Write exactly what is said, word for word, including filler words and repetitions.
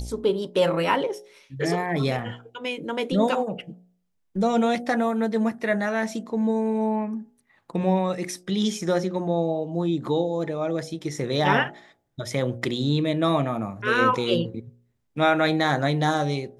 súper hiper reales, eso Ah, no me, ya. no me, no me tinca No, mucho. no, no, esta no, no te muestra nada así como, como explícito, así como muy gore o algo así que se vea, ¿Ya? no sé, un crimen. No, no, no. Te, Ah, ok. te- no, no hay nada, no hay nada de,